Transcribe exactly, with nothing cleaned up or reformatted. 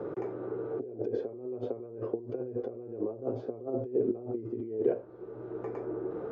De antesala a la sala de juntas está la llamada sala de la vidriera.